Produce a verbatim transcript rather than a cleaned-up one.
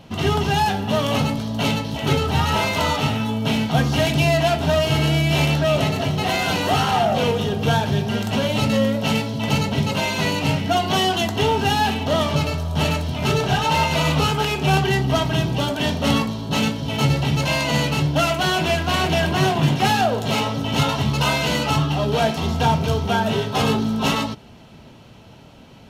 Stop nobody.